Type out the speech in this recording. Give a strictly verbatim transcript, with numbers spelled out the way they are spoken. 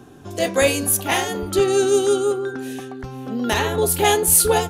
their brains can do. Mammals can sweat